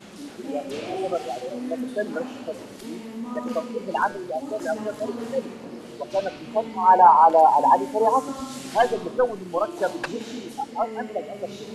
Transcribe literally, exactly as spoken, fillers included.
يعني يعتبر يعني لا تسمى لكن مقصود بالعمل الأفضل لأفضل طريق النبي وكانت تصنع على على على على شريعته. هذا المكون المركب الجنسي أملك أن